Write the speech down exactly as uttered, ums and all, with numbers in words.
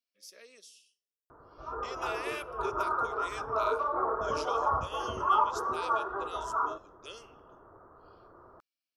Isso é isso. E na época da colheita, o Jordão não estava transbordando